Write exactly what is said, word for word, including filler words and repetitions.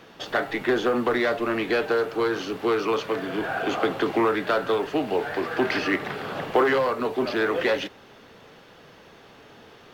Les tàctiques han variat una miqueta pues, pues, l'espectacularitat del futbol, pues, potser sí, però jo no considero que hi hagi